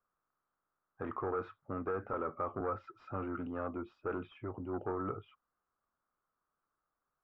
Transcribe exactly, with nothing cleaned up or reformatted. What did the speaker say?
Elle correspondait à la paroisse Saint-Julien de Celles-sur-Dourol.